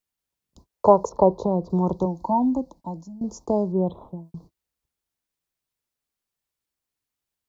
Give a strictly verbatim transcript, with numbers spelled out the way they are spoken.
как скачать мортал комбат одиннадцатая версия